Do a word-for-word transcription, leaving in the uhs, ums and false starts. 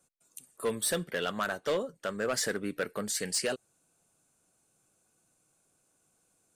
Com sempre, la Marató també va servir per conscienciar